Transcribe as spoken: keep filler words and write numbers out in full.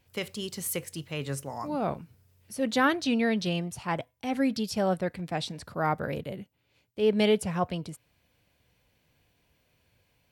fifty to sixty pages long. Whoa. So John Junior and James had every detail of their confessions corroborated. They admitted to helping to